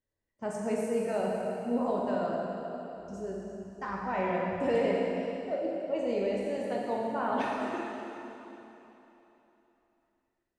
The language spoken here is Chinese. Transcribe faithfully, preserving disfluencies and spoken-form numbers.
他是会是一个幕后的，就是大坏人。对，我一我一直以为是申公豹。